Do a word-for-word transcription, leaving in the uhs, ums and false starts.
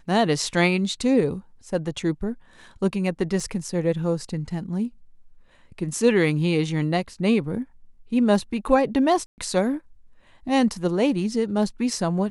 "That is strange, too," said the trooper, looking at the disconcerted host intently. "Considering he is your next neighbor, he must be quite domestic, sir, and to the ladies it must be somewhat